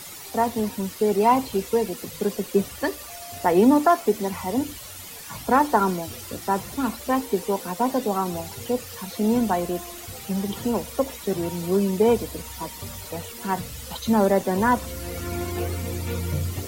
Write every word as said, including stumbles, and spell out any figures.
Австрали хүмүүсээр яаж хийх вэ гэдэг төрлөг хэлсэн. За энэ удаад бид нэр харин Австралид байгаа монголчууд, за зөвхөн Австралид гэлгүй гадаадд байгаа монголчууд цар шинийн баярыг тэмдэглэхийн утга учир ер нь юу юм бэ гэдэг тухайд ярилцахаар зочноо ураад байна.